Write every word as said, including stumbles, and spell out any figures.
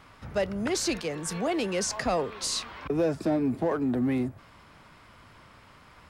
but Michigan's winningest coach. That's not important to me.